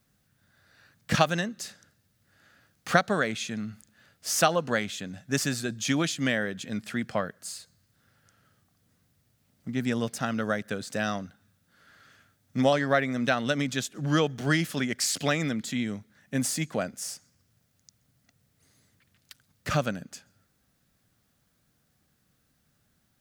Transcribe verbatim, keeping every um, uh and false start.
Covenant, preparation, celebration. This is a Jewish marriage in three parts. I'll give you a little time to write those down. And while you're writing them down, let me just real briefly explain them to you in sequence. Covenant.